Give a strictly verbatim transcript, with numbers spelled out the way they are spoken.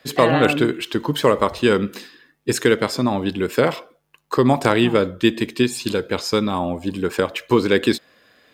Pardon, euh... là, je te, je te coupe sur la partie euh, est-ce que la personne a envie de le faire ? Comment tu arrives à détecter si la personne a envie de le faire ? Tu poses la question